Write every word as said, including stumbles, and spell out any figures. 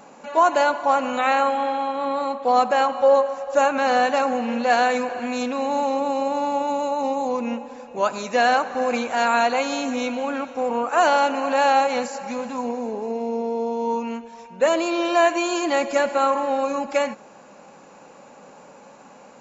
طبقا عن طبق فما لهم لا يؤمنون وإذا قرئ عليهم القرآن لا يسجدون بل الذين كفروا يكذبون